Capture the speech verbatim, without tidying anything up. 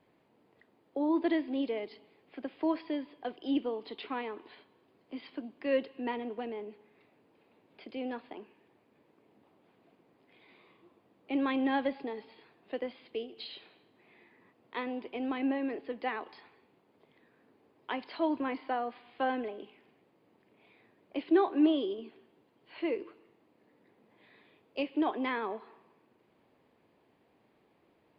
All that is needed for the forces of evil to triumph is for good men and women to do nothing. In my nervousness for this speech, and in my moments of doubt, I've told myself firmly, if not me, who? If not now,